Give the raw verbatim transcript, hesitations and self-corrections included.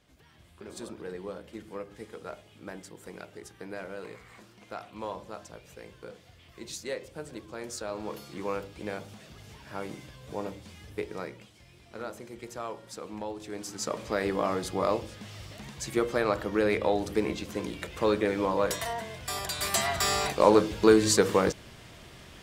But it doesn't really work. You'd want to pick up that mental thing that I picked up in there earlier, that more, that type of thing. But it just, yeah, it depends on your playing style and what you want to, you know, how you want to be, like, I don't know, I think a guitar sort of moulds you into the sort of player you are as well. So if you're playing like a really old vintagey thing, you're probably going to be more like all the bluesy stuff, whereas